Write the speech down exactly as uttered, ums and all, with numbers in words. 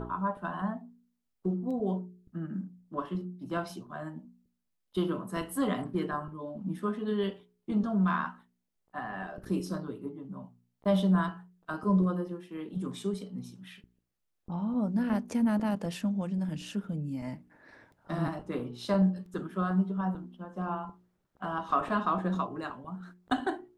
划划船、徒步。嗯，我是比较喜欢这种在自然界当中，你说是个运动吧，呃，可以算作一个运动，但是呢，呃，更多的就是一种休闲的形式。哦，那加拿大的生活真的很适合你哎。呃，对，山怎么说？那句话怎么说？叫呃，好山好水好无聊吗？